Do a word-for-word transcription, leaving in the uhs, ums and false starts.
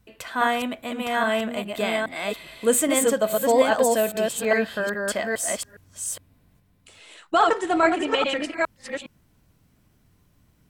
time and time again. Listen into the full episode to hear her tips. Welcome to the Marketing Matrix.